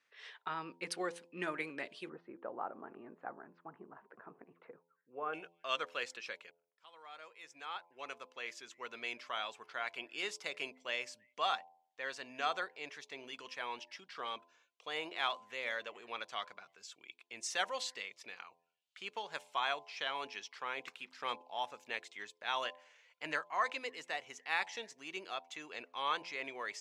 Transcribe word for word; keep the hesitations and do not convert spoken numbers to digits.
Um, it's worth noting that he received a lot of money in severance when he left the company, too. One other place to check in. Colorado is not one of the places where the main trials we're tracking is taking place, but there's another interesting legal challenge to Trump playing out there that we want to talk about this week. In several states now, people have filed challenges trying to keep Trump off of next year's ballot, and their argument is that his actions leading up to and on January